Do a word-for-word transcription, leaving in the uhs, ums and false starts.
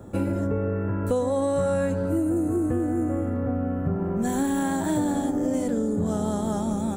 For you, my little one.